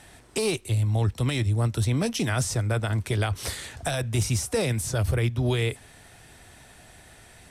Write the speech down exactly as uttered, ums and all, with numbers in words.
e eh, molto meglio di quanto si immaginasse è andata anche la eh, desistenza fra i due